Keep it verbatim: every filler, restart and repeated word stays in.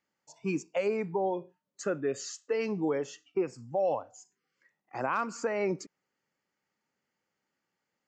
He's able to distinguish his voice. And I'm saying to